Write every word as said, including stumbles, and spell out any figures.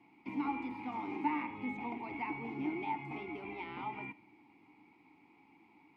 Maldições, vactos com coisa ruim, meu neto vendeu minha alma.